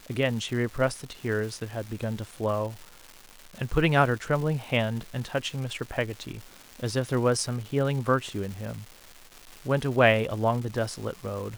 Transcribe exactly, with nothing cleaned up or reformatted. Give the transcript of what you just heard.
Again she repressed the tears that had begun to flow, and putting out her trembling hand and touching Mister Peggotty, as if there was some healing virtue in him, went away along the desolate road,